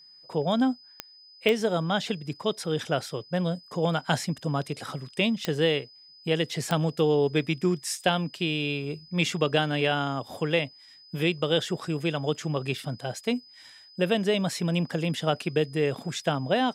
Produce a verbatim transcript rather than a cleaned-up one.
קורונה, איזה רמה של בדיקות צריך לעשות, בין קורונה אסימפטומטית לחלוטין, שזה ילד ששמו אותו בבידוד סתם כי מישהו בגן היה חולה, והתברר שהוא חיובי למרות שהוא מרגיש פנטסטי, לבין זה עם הסימנים קלים שרק איבד חוש טעם ריח,